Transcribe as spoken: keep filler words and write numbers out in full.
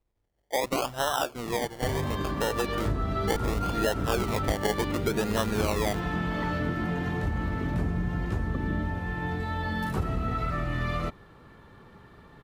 آدم‌ها از نژادهای متفاوتی با خصوصیت‌های متفاوتی به دنیا می‌آیند.